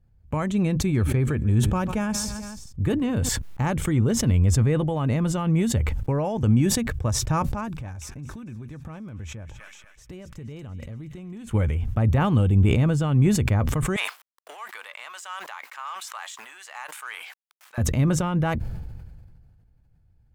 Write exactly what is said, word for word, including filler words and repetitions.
Barging into your favorite news podcasts? Good news. Ad-free listening is available on Amazon Music for all the music plus top podcasts included with your Prime membership. Stay up to date on everything newsworthy by downloading the Amazon Music app for free. Or go to amazon dot com slash news ad free. That's Amazon dot com.